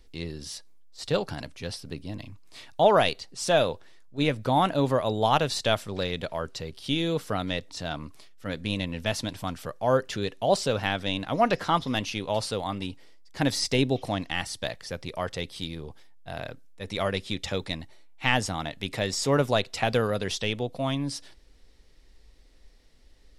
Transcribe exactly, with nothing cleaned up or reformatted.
is still kind of just the beginning. All right, so we have gone over a lot of stuff related to ArtAQ, from it um, from it being an investment fund for art to it also having, I wanted to compliment you also on the kind of stablecoin aspects that the ArtAQ uh, that the ArtAQ token has on it, because sort of like Tether or other stablecoins,